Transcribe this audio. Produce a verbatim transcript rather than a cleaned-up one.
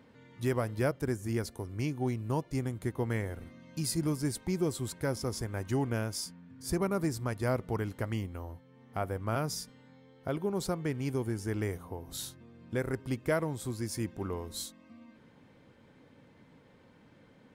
Llevan ya tres días conmigo y no tienen que comer, y si los despido a sus casas en ayunas, se van a desmayar por el camino. Además, algunos han venido desde lejos. Le replicaron sus discípulos: